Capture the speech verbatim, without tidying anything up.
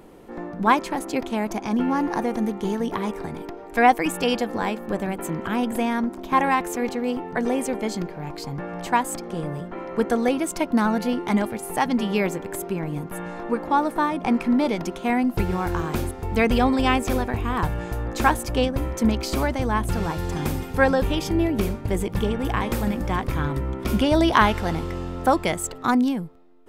Why trust your care to anyone other than the Gailey Eye Clinic? For every stage of life, whether it's an eye exam, cataract surgery, or laser vision correction, trust Gailey. With the latest technology and over seventy years of experience, we're qualified and committed to caring for your eyes. They're the only eyes you'll ever have. Trust Gailey to make sure they last a lifetime. For a location near you, visit Gailey Eye Clinic dot com. Gailey Eye Clinic, focused on you.